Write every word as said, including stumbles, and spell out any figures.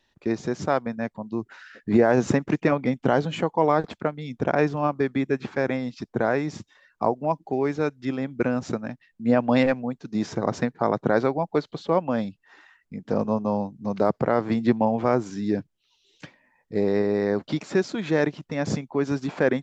Porque você sabe, né? Quando viaja, sempre tem alguém, traz um chocolate para mim, traz uma bebida diferente, traz alguma coisa de lembrança, né? Minha mãe é muito disso, ela sempre fala, traz alguma coisa para sua mãe. Então não, não, não dá para vir de mão vazia. É, o que que você sugere que tem assim coisas diferentes